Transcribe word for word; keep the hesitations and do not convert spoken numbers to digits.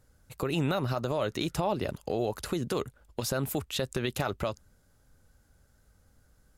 veckor innan hade varit i Italien och åkt skidor. Och sen fortsätter vi kallprat